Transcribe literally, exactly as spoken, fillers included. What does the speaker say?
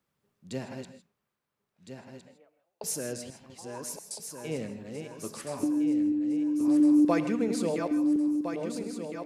Dad, Dad says he says in lacrosse. By doing so, by doing so.